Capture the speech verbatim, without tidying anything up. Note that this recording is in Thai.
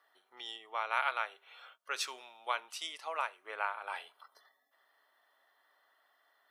มีวาระอะไรประชุมวันที่เท่าไหร่เวลาอะไร